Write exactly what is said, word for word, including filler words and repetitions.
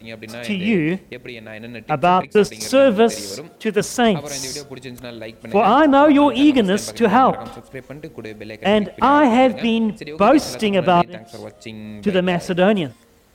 to you about this service to the saints. For I know your eagerness to help, and I have been boasting about it to the Macedonians.